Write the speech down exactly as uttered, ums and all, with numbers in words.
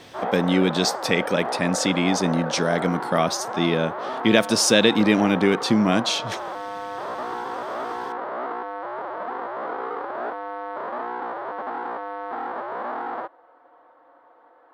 and you would just take like ten C Ds and you'd drag them across the, uh, you'd have to set it. You didn't want to do it too much.